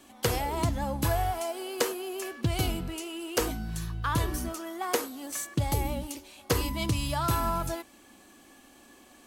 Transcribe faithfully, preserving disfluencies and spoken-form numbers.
Get away, baby. I'm so glad you stayed, giving me all the